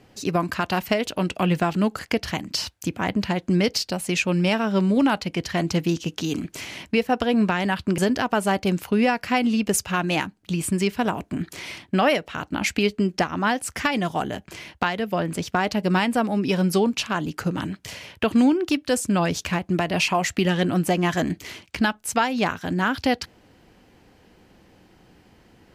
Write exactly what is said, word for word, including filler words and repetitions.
Yvonne Katterfeld und Oliver Wnuck getrennt. Die beiden teilten mit, dass sie schon mehrere Monate getrennte Wege gehen. Wir verbringen Weihnachten, sind aber seit dem Frühjahr kein Liebespaar mehr, ließen sie verlauten. Neue Partner spielten damals keine Rolle. Beide wollen sich weiter gemeinsam um ihren Sohn Charlie kümmern. Doch nun gibt es Neuigkeiten bei der Schauspielerin und Sängerin. Knapp zwei Jahre nach der